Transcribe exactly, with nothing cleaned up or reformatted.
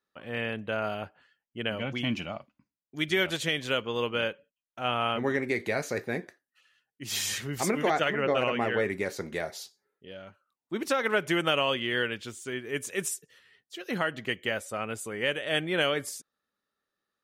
and uh, you know, we change it up. We do yeah. have to change it up a little bit. Um, and we're gonna get guests, I think. we've, I'm gonna go, out, I'm gonna go out of my year. way to get some guests. Yeah, we've been talking about doing that all year, and it just it, it's it's it's really hard to get guests, honestly, and and you know, it's